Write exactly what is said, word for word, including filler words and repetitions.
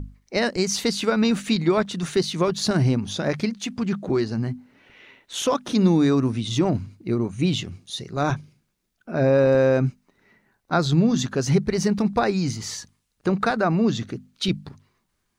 É, esse festival é meio filhote do Festival de Sanremo, é aquele tipo de coisa, né? Só que no Eurovision, Eurovision, sei lá, uh, as músicas representam países. Então, cada música, tipo,